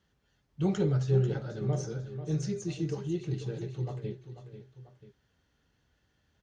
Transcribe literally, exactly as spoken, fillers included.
Dunkle Materie hat eine Masse, entzieht sich jedoch jeglicher Elektromagnetfähigkeit.